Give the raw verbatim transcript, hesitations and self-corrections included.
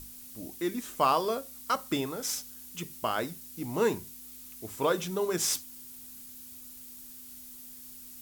Ele fala apenas de pai e mãe. O Freud não explica